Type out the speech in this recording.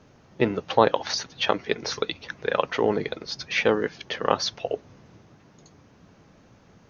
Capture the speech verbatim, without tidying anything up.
In the play-offs of the Champions League, they are drawn against Sheriff Tiraspol.